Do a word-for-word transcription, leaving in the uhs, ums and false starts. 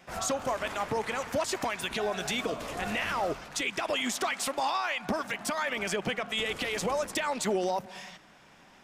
So far, Vet not broken out. Flusha finds the kill on the Deagle. And now, J W strikes from behind. Perfect timing as he'll pick up the A K as well. It's down to Olof.